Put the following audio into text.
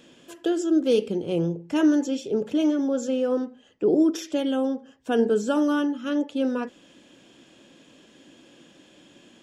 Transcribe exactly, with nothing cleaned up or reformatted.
Auf diesem Weken kann man sich im Klingemuseum die Ausstellung von besonderen handgemachten